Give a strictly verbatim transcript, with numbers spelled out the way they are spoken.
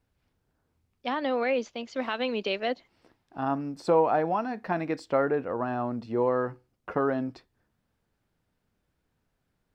Yeah, no worries. Thanks for having me, David. Um, so I want to kind of get started around your current